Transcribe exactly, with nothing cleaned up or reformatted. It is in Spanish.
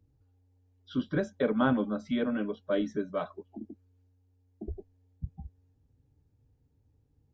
Sus tres hermanos nacieron en los Países Bajos.